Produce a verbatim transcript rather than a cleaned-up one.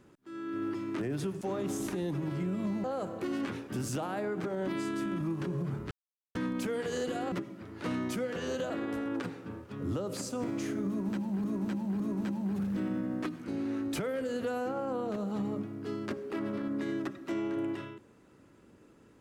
There's a voice in you, uh, desire burns too. Turn it up, turn it up, love so true. Turn it up.